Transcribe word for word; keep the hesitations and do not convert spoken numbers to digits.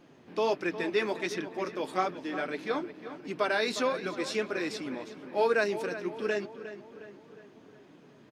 Todos pretendemos que es el puerto hub de la región y para eso lo que siempre decimos, obras de infraestructura en